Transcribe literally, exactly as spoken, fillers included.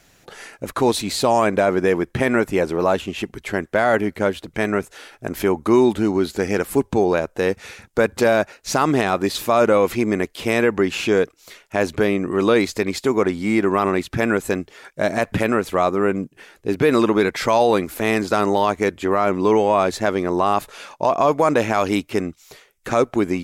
Of course, he signed over there with Penrith. He has a relationship with Trent Barrett, who coached at Penrith, and Phil Gould, who was the head of football out there. But uh, somehow this photo of him in a Canterbury shirt has been released, and he's still got a year to run on his Penrith and uh, at Penrith rather. And there's been a little bit of trolling. Fans don't like it. Jerome Luai is having a laugh. I, I wonder how he can cope with the